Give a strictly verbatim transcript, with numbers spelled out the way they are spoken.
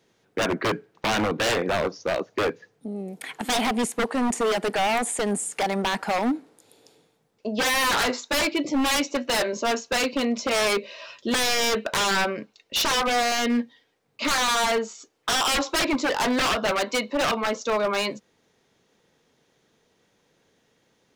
we had a good final day. That was that was good. Mm. Have you spoken to the other girls since getting back home? Yeah, I've spoken to most of them. So I've spoken to Lib, um, Sharon, Kaz. I- I've spoken to a lot of them. I did put it on my story on my Instagram.